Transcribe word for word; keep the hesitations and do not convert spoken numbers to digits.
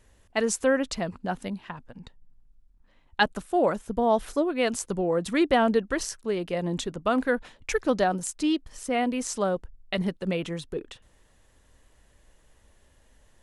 At his third attempt, nothing happened. At the fourth, the ball flew against the boards, rebounded briskly again into the bunker, trickled down the steep, sandy slope, and hit the Major's boot.